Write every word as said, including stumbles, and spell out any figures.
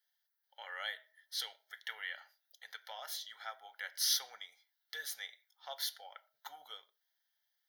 Alright, so Victoria, in the past you have worked at Sony, Disney, HubSpot, Google.